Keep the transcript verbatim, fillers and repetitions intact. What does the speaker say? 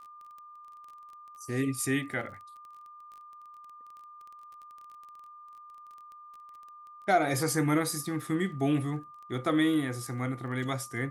Sei, sei, cara. Cara, essa semana eu assisti um filme bom, viu? Eu também, essa semana, eu trabalhei bastante.